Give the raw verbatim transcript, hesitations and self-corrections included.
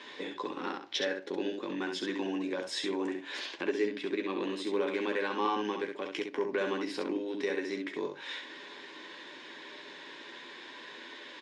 ecco, accetto comunque un mezzo di comunicazione. Ad esempio prima quando si voleva chiamare la mamma per qualche problema di salute, ad esempio